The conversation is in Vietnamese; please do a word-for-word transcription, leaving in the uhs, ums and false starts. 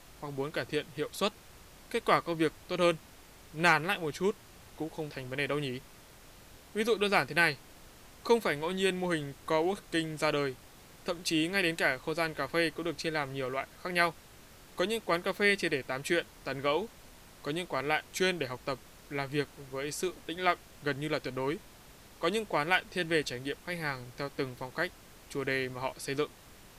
hoặc muốn cải thiện hiệu suất, kết quả công việc tốt hơn, nán lại một chút cũng không thành vấn đề đâu nhỉ. Ví dụ đơn giản thế này, không phải ngẫu nhiên mô hình coworking ra đời, thậm chí ngay đến cả không gian cà phê cũng được chia làm nhiều loại khác nhau. Có những quán cà phê chỉ để tám chuyện, tán gẫu, có những quán lại chuyên để học tập, làm việc với sự tĩnh lặng gần như là tuyệt đối. Có những quán lại thiên về trải nghiệm khách hàng theo từng phong cách, chủ đề mà họ xây dựng.